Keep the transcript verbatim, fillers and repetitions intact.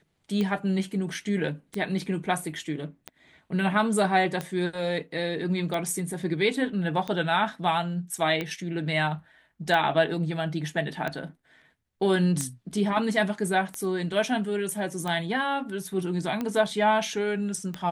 die hatten nicht genug Stühle. Die hatten nicht genug Plastikstühle. Und dann haben sie halt dafür äh, irgendwie im Gottesdienst dafür gebetet und eine Woche danach waren zwei Stühle mehr da, weil irgendjemand die gespendet hatte. Und die haben nicht einfach gesagt, so in Deutschland würde es halt so sein, ja, es wurde irgendwie so angesagt, ja, schön, es sind ein paar